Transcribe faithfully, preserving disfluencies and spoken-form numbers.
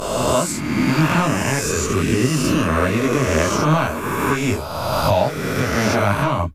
Us? Access to it is ready to go ahead. Somebody. For you. Call.